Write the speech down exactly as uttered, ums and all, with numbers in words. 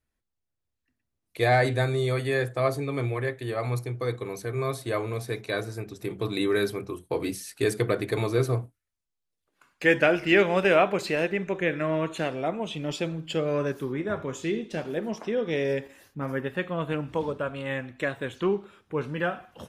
¿Qué hay, Dani? Oye, estaba haciendo memoria que llevamos tiempo de conocernos y aún no sé qué haces en tus tiempos libres o en tus hobbies. ¿Quieres que platiquemos de eso? ¿Qué tal, tío? ¿Cómo te va? Pues si hace tiempo que no charlamos y no sé mucho de tu vida, pues sí, charlemos, tío, que me apetece conocer un poco también qué haces tú. Pues mira,